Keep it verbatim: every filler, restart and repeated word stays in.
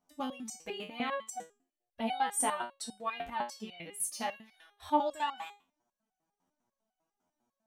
willing to be there to bail us out, to wipe our tears, to hold our